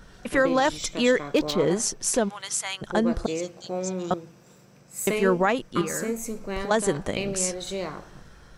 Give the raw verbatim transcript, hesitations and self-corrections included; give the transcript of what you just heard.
If your left ear itches, someone is saying unpleasant things. If your right ear, pleasant things.